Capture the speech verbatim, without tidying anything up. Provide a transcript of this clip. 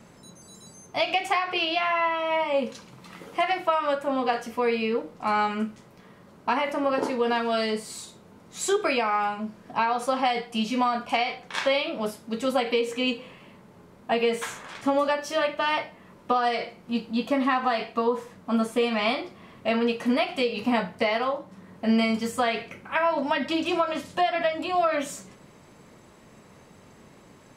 It gets happy, yay! Having fun with Tomogachi for you. Um, I had Tomogachi when I was super young. I also had Digimon Pet thing, was which was like basically, I guess, Tomogachi like that. But you, you can have like both on the same end. And when you connect it, you can have battle. And then just like, oh, my Digimon is better than yours.